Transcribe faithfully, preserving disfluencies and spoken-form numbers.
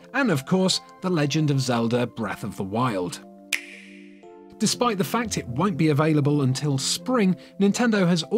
and of course, The Legend of Zelda Breath of the Wild. Despite the fact it won't be available until spring, Nintendo has